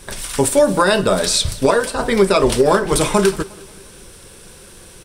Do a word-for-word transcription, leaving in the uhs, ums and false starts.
Before Brandeis, wiretapping without a warrant was one hundred percent